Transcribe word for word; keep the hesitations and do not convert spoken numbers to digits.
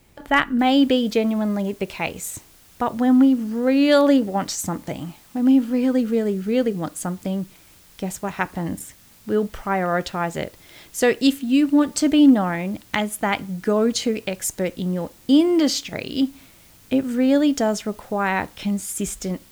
That may be genuinely the case. But when we really want something, when we really, really, really want something, guess what happens? We'll prioritize it. So if you want to be known as that go-to expert in your industry, it really does require consistent